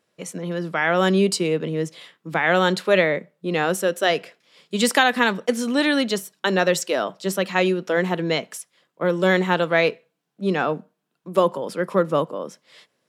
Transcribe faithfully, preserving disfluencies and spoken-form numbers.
and then he was viral on YouTube and he was viral on Twitter, you know? So it's like, you just got to kind of, it's literally just another skill, just like how you would learn how to mix or learn how to write, you know, vocals, record vocals.